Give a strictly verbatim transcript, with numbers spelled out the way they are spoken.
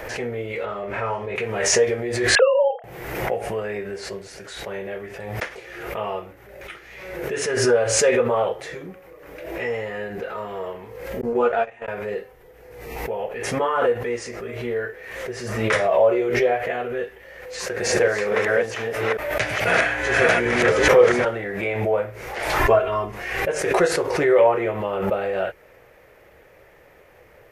asking me um, how I'm making my Sega music. Hopefully this will just explain everything. Um, this is a Sega Model two, and um, what I have it, well, it's modded basically here. This is the uh, audio jack out of it. Just like a stereo here, isn't it? Just like you use the code onto your Game Boy. But um, that's the Crystal Clear Audio mod by uh,